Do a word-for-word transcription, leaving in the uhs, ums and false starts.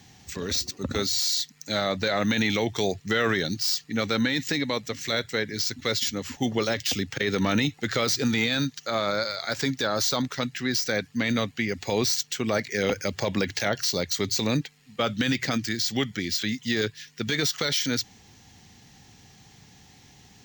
first, because uh, there are many local variants. You know, the main thing about the flat rate is the question of who will actually pay the money, because in the end, uh, I think there are some countries that may not be opposed to like a, a public tax, like Switzerland, but many countries would be. So you, the biggest question is